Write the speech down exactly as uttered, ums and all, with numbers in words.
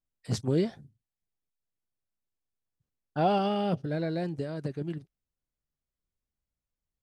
اسمه ايه؟ اه اه في لا لا لاند، اه ده جميل.